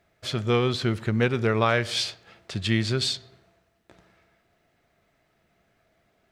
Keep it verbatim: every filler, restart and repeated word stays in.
of those who've committed their lives to Jesus.